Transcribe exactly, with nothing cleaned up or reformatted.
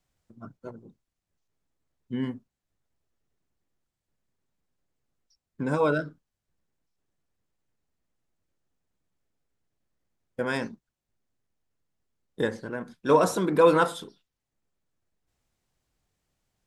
امم الهوا ده. كمان. يا سلام، اللي هو اصلا بيتجوز نفسه.